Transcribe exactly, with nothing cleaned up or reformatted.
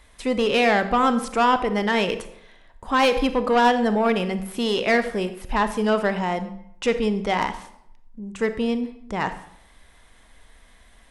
through the air, bombs drop in the night. Quiet people go out in the morning and see air fleets passing overhead, dripping death, dripping death.